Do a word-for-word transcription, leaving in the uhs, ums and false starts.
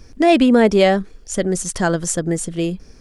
"Maybe, my dear," said Missus Tulliver submissively.